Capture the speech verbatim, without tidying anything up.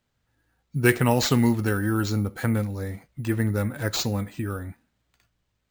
They can also move their ears independently, giving them excellent hearing.